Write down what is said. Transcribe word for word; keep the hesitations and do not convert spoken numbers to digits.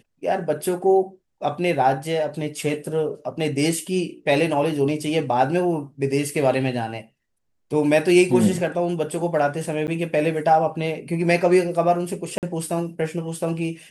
यार बच्चों को अपने राज्य, अपने क्षेत्र, अपने देश की पहले नॉलेज होनी चाहिए, बाद में वो विदेश के बारे में जाने। तो मैं तो यही कोशिश हम्म। करता हूँ उन बच्चों को पढ़ाते समय भी कि पहले बेटा आप अपने, क्योंकि मैं कभी कभार उनसे क्वेश्चन पूछता हूँ, प्रश्न पूछता हूँ कि